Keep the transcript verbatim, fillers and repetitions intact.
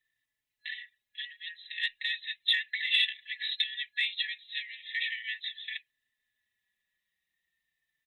gently shifting stony beach with several fishermen's huts.